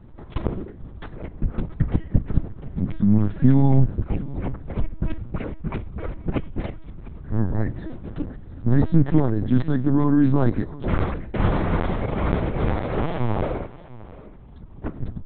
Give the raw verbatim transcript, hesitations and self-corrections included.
Some more fuel. Alright. Nice and flooded, just like the rotaries like it.